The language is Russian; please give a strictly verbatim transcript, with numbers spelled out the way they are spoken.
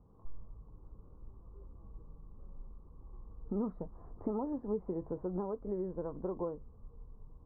нюша ты можешь выселиться с одного телевизора в другой